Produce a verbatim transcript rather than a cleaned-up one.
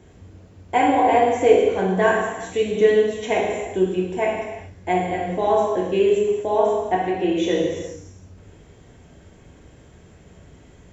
M O M said conducts stringent checks to detect and enforce against false applications